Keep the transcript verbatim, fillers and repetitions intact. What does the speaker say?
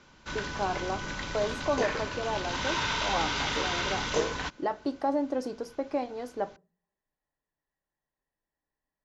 picarla. Puedes escoger cualquiera de las dos o ambas, la verdad. La picas en trocitos pequeños, la